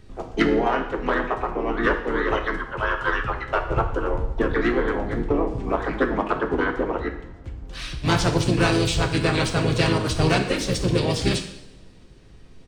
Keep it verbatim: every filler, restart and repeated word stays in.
Igual, pues pueden pasar todos los días, puede que la gente se vaya a entrevistar quizás, pero ya te digo, de momento la gente con bastante prudencia por aquí. Más acostumbrados a aplicarla estamos ya en los restaurantes, estos negocios